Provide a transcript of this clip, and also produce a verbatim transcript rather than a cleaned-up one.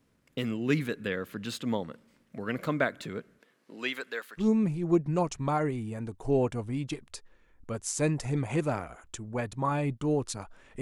and leave it there for just a moment. We're going to come back to it. Leave it there for just whom he would not marry in the court of Egypt, but sent him hither to wed my daughter